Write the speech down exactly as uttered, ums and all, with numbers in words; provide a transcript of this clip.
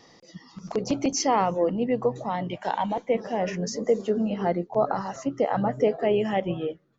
ku giti cyabo n ibigo kwandika amateka ya Jenoside by umwihariko ahafite amateka yihariye